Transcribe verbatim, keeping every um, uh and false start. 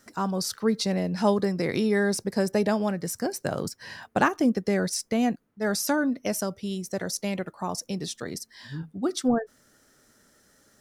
almost screeching and holding their ears because they don't want to discuss those. But I think that there are stand there are certain S O Ps that are standard across industries. Mm-hmm. Which one